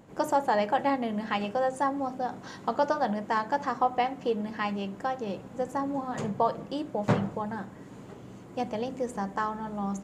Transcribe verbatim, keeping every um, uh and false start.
có so sánh có đa nửa hai vậy có rất xa mua sợ họ cóต้องแต่người ta có thà họ bán pin hai vậy có vậy rất xa mua đừng bội ít bộ phim của nó nhàแต่เล่นคือสาวเตาเนาะ